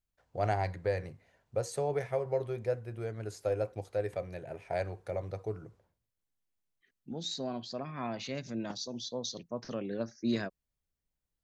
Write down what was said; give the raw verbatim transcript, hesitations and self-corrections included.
وانا عجباني. بس هو بيحاول برضو يجدد ويعمل ستايلات مختلفة من الالحان والكلام ده كله. بص، انا بصراحه شايف ان عصام صاصا الفتره اللي غاب فيها